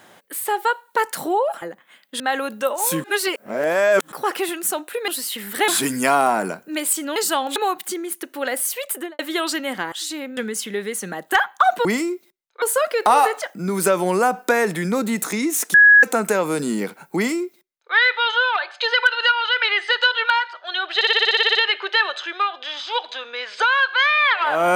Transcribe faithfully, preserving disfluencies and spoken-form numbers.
Ça va pas trop. J'ai mal aux dents. Super. J'ai... Ouais. Je crois que je ne sens plus, mais je suis vraiment... Génial. Mais sinon, les jambes, je suis optimiste pour la suite de la vie en général. J'ai... Je me suis levée ce matin en pensant... Oui. On sent que ah, nous étions... nous avons l'appel d'une auditrice qui peut intervenir. Oui? Oui, bonjour. Excusez-moi de vous déranger, mais il est sept heures du mat. On est obligé d'écouter votre humour du jour de mes ovaires. Euh...